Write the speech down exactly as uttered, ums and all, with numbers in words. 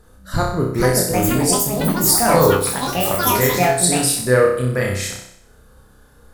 Have replaced with scouts, architects since their invention.